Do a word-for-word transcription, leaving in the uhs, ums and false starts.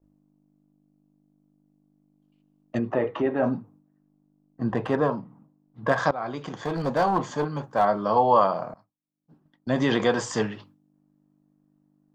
انت كده انت كده دخل عليك الفيلم ده والفيلم بتاع اللي هو نادي الرجال السري.